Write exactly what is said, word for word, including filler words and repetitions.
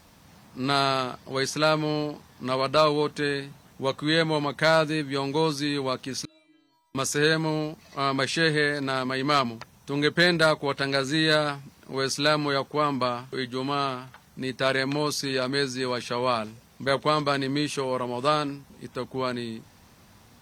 na Waislamu na wadau wote wakiwemo makadhi, viongozi wa Kiislamu, masehemu, uh, mashehe na maimamu. Tungependa kuwatangazia Waislamu ya kwamba Ijumaa ni tarehe mosi ya mwezi wa Shawwal, ambayo kwamba ni mwisho wa Ramadhan, itakuwa ni